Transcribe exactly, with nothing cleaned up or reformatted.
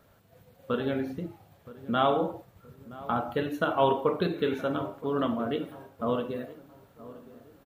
ಪರಿಗಣಿಸಿ ನಾವು ಆ ಕೆಲಸ ಅವ್ರು ಕೊಟ್ಟಿದ್ದ ಕೆಲಸನ ಪೂರ್ಣ ಮಾಡಿ ಅವ್ರಿಗೆ